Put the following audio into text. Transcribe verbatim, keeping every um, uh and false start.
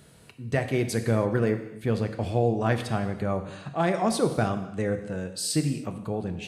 decades ago, really feels like a whole lifetime ago. I also found there the City of Golden